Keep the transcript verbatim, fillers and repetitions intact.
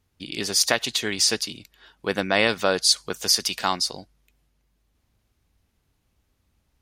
is a statutory city where the mayor votes with the city council.